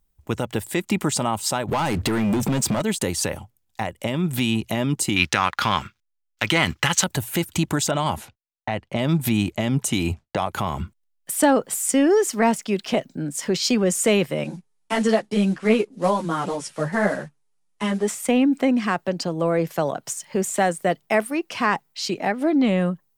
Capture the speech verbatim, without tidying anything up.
with up to fifty percent off site-wide during Movement's Mother's Day sale at M V M T dot com. Again, that's up to fifty percent off at M V M T dot com. So Sue's rescued kittens, who she was saving, ended up being great role models for her. And the same thing happened to Lori Phillips, who says that every cat she ever knew